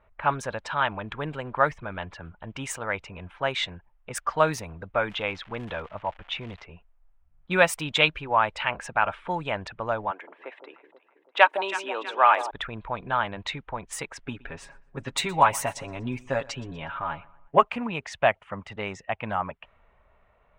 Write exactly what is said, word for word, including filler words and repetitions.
comes at a time when dwindling growth momentum and decelerating inflation is closing the B O J's window of opportunity. U S D J P Y tanks about a full yen to below one hundred fifty. Japanese yields rise between zero point nine and two point six beepers, with the two Y setting a new thirteen-year high. What can we expect from today's economic